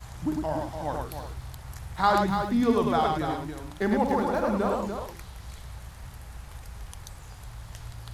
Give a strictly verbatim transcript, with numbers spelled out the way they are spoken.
with our heart how you feel about him, and more importantly, let him know.